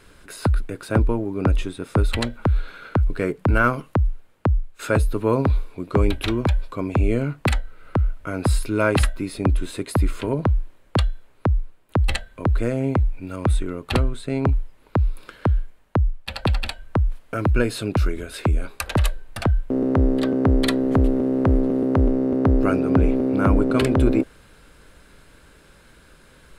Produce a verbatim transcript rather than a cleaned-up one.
example, we're gonna choose the first one. Okay, now first of all we're going to come here and slice this into sixty-four. Okay, no zero closing, and play some triggers here randomly. Now we come into the